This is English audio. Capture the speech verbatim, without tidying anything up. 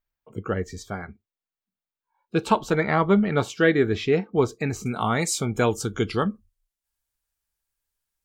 of The Greatest Fan. The top-selling album in Australia this year was Innocent Eyes from Delta Goodrem.